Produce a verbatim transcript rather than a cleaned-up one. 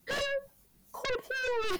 โคตรเท่เลย